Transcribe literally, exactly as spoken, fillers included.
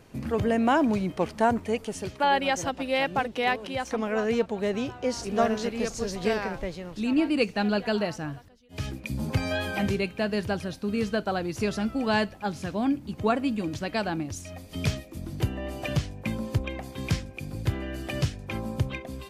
Un problema molt important que és el M'agradaria saber per què aquí... El que m'agradaria poder dir és doncs aquesta gent que netegen els... Línia directa amb l'alcaldessa. En directe des dels estudis de Televisió Sant Cugat, el segon i quart dilluns de cada mes.